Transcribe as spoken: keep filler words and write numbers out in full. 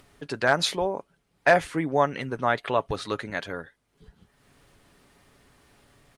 At the dance floor, everyone in the nightclub was looking at her.